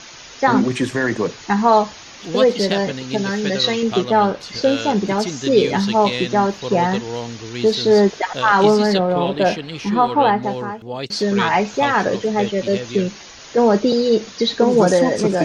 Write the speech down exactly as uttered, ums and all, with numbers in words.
这样 ，which is very good。然后就会觉得可能你的声音比较声线比较细，然后比较甜，就是讲话温温柔柔的。然后后来才发现是马来西亚的，就还觉得挺跟我第一就是跟我的那个。